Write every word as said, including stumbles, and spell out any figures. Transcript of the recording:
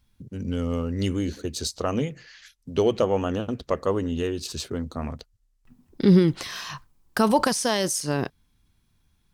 не выехать из страны до того момента, пока вы не явитесь в военкомат. Мгм. Кого касается